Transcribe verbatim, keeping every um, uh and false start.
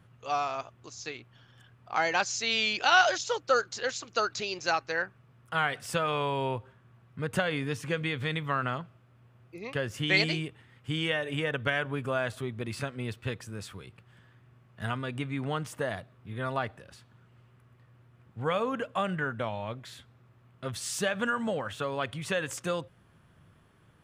Uh, let's see. All right, I see. Uh, there's still thirteen. There's some thirteens out there. All right, so I'm gonna tell you, this is gonna be a Vinny Verno, because mm-hmm. he Vandy? he had he had a bad week last week, but he sent me his picks this week, and I'm gonna give you one stat. You're gonna like this. Road underdogs of seven or more. So, like you said, it's still